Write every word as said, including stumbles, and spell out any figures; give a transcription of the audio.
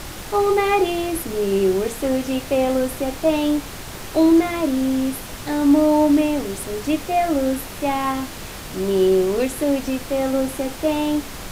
O nariz meu urso de pelúcia tem, um nariz, amo meu urso de pelúcia. Meu urso de pelúcia tem